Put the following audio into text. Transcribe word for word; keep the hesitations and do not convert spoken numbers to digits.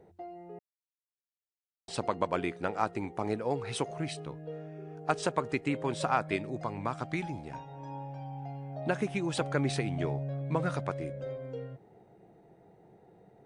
sa pagbabalik ng ating Panginoong Hesukristo at sa pagtitipon sa atin upang makapiling niya. Nakikiusap kami sa inyo, mga kapatid.